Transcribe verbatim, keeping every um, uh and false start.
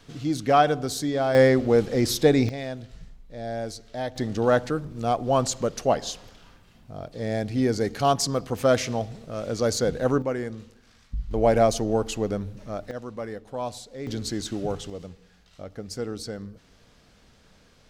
He's guided the C I A with a steady hand as acting director, not once, but twice. Uh, and he is a consummate professional. Uh, as I said, everybody in the White House who works with him, uh, everybody across agencies who works with him, uh, considers him